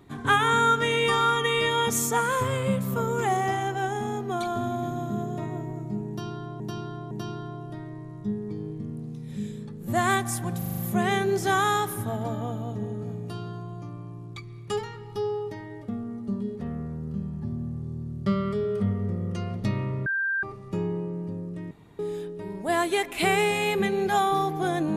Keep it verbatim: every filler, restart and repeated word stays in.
I'll be on your side forevermore. That's what friends are for. Well, you came and opened